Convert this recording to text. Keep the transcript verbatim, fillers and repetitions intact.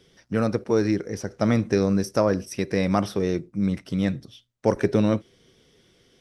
Yo no te puedo decir exactamente dónde estaba el siete de marzo de mil quinientos, porque tú no me